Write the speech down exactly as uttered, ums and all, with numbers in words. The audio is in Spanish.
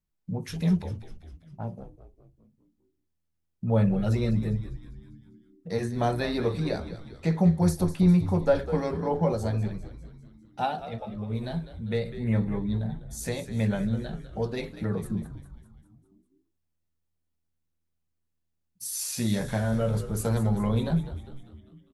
Mucho tiempo. Ah, bueno, la siguiente es más de biología. ¿Qué compuesto químico da el color rojo a la sangre? A, hemoglobina, B, mioglobina, C, melanina o D, clorofila. Sí, acá la respuesta es hemoglobina.